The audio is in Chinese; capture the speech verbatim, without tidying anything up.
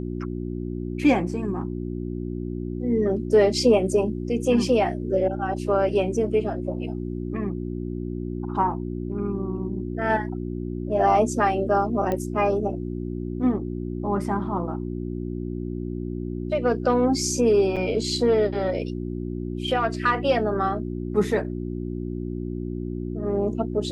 是眼镜吗？嗯，对，是眼镜。对近视眼的人来说，嗯、眼镜非常重要。嗯，好，嗯，那你来想一个，我来猜一下。嗯，我想好了。这个东西是需要插电的吗？不是。嗯，它不是。